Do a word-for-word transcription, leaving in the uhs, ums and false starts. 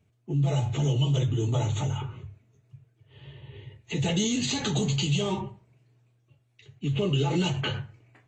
C'est-à-dire, chaque groupe qui vient, ils font de l'arnaque.